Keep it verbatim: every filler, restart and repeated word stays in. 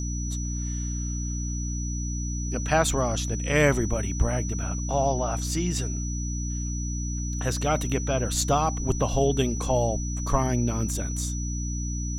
The pass rush that everybody bragged about all off season has got to get better. Stop with the holding call crying nonsense.